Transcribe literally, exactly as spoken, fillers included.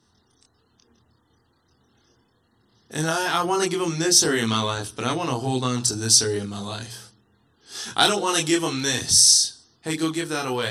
And I, I want to give them this area of my life, but I want to hold on to this area of my life. I don't want to give them this. Hey, go give that away.